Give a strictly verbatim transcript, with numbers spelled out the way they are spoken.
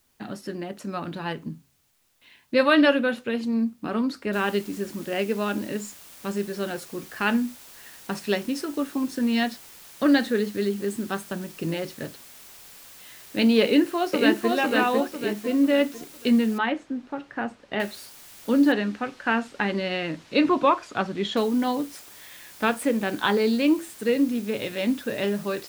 aus dem Nähzimmer unterhalten. Wir wollen darüber sprechen, warum es gerade dieses Modell geworden ist, was sie besonders gut kann, was vielleicht nicht so gut funktioniert und natürlich will ich wissen, was damit genäht wird. Wenn ihr Infos oder Infos Bilder braucht, ihr findet in den meisten Podcast-Apps unter dem Podcast eine Infobox, also die Show Notes. Dort sind dann alle Links drin, die wir eventuell heute